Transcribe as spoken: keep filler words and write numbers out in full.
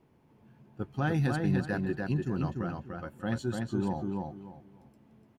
The play has been adapted into an opera by Francis Poulenc.